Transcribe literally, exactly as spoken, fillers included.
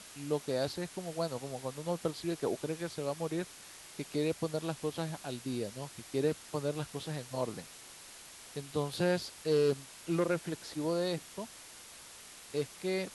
lo que hace es como, bueno, como cuando uno percibe que o cree que se va a morir, que quiere poner las cosas al día, ¿no? Que quiere poner las cosas en orden. Entonces, eh, lo reflexivo de esto es que